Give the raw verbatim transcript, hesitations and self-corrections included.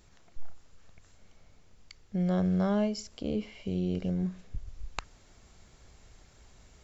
нанайский фильм